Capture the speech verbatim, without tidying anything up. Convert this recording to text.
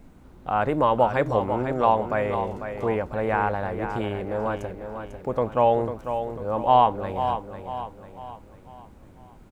ที่หมอบอกให้ผมลองไปคุยกับภรรยาหลายๆวิธีไม่ว่าจะพูดตรงๆหรืออ้อมๆอะไรอย่างเงี้ย